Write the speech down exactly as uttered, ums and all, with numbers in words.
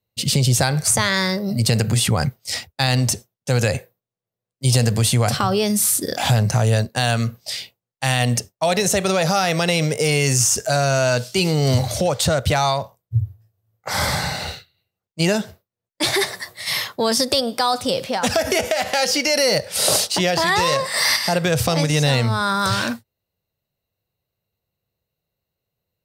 星期三三你真的不喜欢 and 对不对？你真的不喜欢，讨厌死了，很讨厌。Um, and oh, I didn't say by the way. Hi, my name is uh 订火车票。你呢？我是订高铁票。Yeah, she did it. She actually did it. Had a bit of fun with your name.